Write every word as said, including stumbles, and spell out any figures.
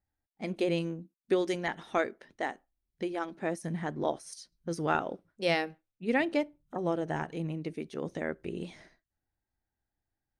and getting, building that hope that the young person had lost as well. Yeah. You don't get a lot of that in individual therapy.